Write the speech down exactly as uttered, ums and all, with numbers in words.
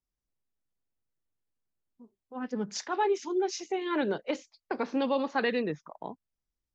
わあ、でも近場にそんな自然あるの。え、スキーとかスノボもされるんですか？